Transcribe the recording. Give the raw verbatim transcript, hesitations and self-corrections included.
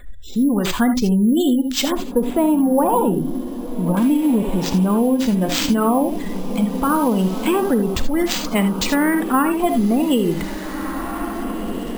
He was hunting me just the same way, running with his nose in the snow and following every twist and turn I had made.